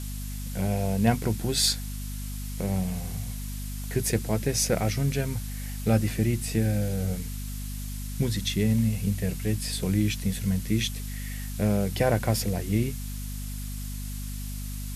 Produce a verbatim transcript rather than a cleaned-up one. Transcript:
ne-am propus cât se poate să ajungem la diferiți muzicieni, interpreți, soliști, instrumentiști, chiar acasă la ei,